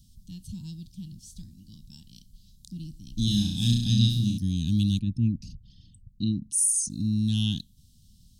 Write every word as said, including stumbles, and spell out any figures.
that's how I would kind of start and go about it. What do you think? Yeah, I, I definitely agree. I mean, like, I think it's not